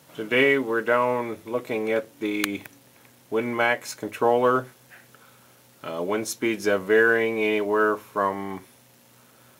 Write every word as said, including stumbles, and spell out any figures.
Today we're down looking at the WinMax controller. Uh, wind speeds are varying anywhere from